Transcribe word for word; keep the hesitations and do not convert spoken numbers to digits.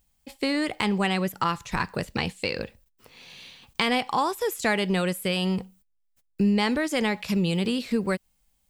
food and when I was off track with my food. And I also started noticing members in our community who were